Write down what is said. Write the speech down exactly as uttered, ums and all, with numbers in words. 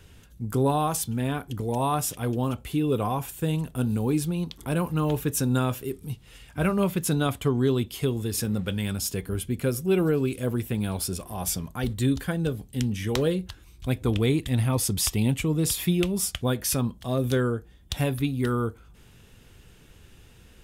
gloss, matte gloss, I want to peel it off thing annoys me. I don't know if it's enough. It, I don't know if it's enough to really kill this in the banana stickers, because literally everything else is awesome. I do kind of enjoy like the weight and how substantial this feels, like some other heavier